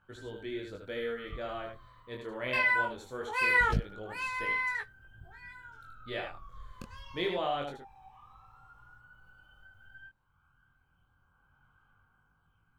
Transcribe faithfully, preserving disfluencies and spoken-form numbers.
Little B is a Bay Area guy, and Durant won his first championship in Golden State. Yeah. Meanwhile, after